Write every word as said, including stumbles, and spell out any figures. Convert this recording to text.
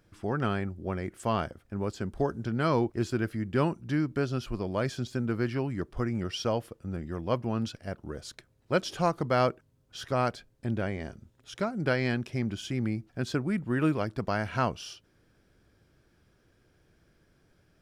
four nine one eight five. And what's important to know is that if you don't do business with a licensed individual, you're putting yourself and the, your loved ones at risk. Let's talk about Scott and Diane. Scott and Diane came to see me and said, we'd really like to buy a house.